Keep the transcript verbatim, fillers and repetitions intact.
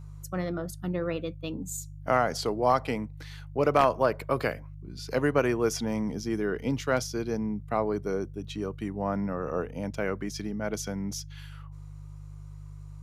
It's one of the most underrated things. All right. So walking, what about like, okay, everybody listening is either interested in probably the, the G L P one or, or anti-obesity medicines,